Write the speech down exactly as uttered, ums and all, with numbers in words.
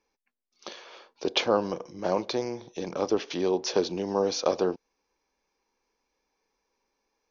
The term "mounting" in other fields has numerous other